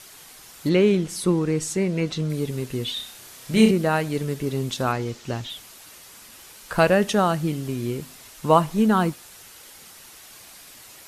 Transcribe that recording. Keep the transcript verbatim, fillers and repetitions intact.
Leyl Suresi Necm yirmi bir bir ila yirmi birinci ayetler. Kara cahilliği, vahyin aydınlığı